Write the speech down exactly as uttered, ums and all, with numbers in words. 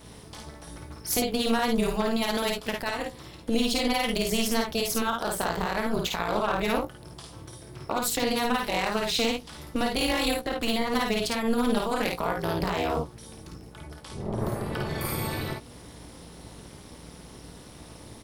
સિડનીમાં ન્યુમોનિયાનો એક પ્રકાર લિજેનિયર ડિઝીઝના કેસમાં અસાધારણ ઉછાળો આવ્યો. ઓસ્ટ્રેલિયામાં ગયા વર્ષે મદિરાયુક્ત પીણાના વેચાણનો નવો રેકોર્ડ નોંધાયો.